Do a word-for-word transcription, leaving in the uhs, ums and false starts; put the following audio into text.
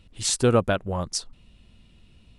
He stood up at once.